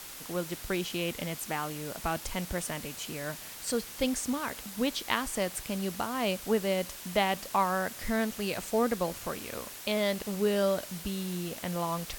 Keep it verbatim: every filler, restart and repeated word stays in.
will depreciate in its value about ten percent each year. So think smart. Which assets can you buy with it that are currently affordable for you and will be a long-term